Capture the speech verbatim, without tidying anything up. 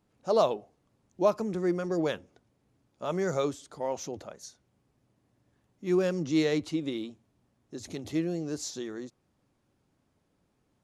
Hello, welcome to Remember When. I'm your host, Carl Schultheis. U M G A T V is continuing this series